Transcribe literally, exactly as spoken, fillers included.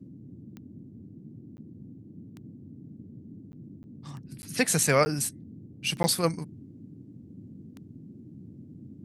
Tu sais que ça c'est vrai, c je pense vraiment